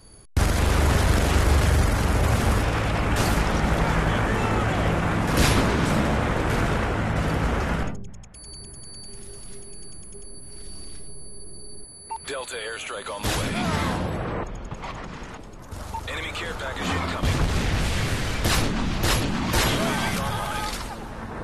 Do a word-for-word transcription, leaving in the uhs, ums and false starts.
Delta airstrike on the way. Enemy care package incoming.